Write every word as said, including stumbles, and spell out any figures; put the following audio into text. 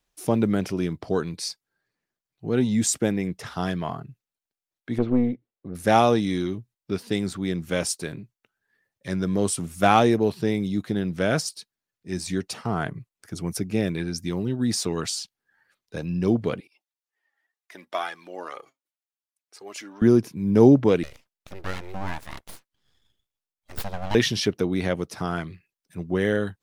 fundamentally important? What are you spending time on? Because we value the things we invest in. And the most valuable thing you can invest is your time. Because once again, it is the only resource that nobody can buy more of. So I want you to really, nobody can buy more of it. It's a relationship that we have with time and where